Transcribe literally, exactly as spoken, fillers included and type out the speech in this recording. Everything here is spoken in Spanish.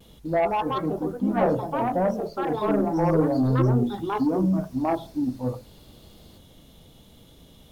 La ejecutiva estatal es el órgano de decisión más importante.